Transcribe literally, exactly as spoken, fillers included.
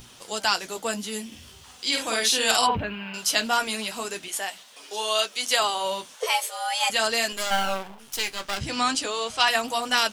我打了个冠军，一会儿是 Open 前八名以后的比赛。我比较佩服叶教练的这个把乒乓球发扬光大